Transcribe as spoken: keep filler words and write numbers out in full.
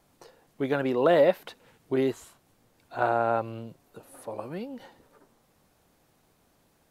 we're going to be left with um, the following.